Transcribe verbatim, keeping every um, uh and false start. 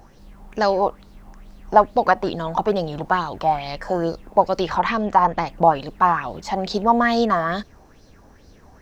แล้วแล้วปกติน้องเขาเป็นอย่างนี้หรือเปล่าแกคือปกติเขาทำจานแตกบ่อยหรือเปล่าฉันคิดว่าไม่นะ